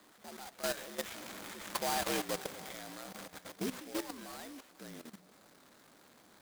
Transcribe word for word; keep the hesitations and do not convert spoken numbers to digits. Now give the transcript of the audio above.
I'm not part of it. Just quietly look at the camera.